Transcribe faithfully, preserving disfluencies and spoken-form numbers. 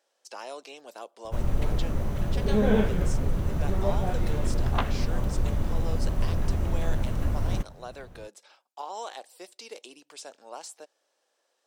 style game without blowing the budget? Check out Women's. They've got all the good stuff, shirts and polos, activewear, and fine leather goods, all at fifty to eighty percent less than...